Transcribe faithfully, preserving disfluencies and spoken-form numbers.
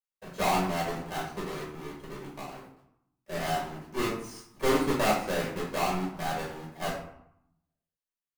John Madden passed away at the age of eighty-five. And it goes without saying that John Madden had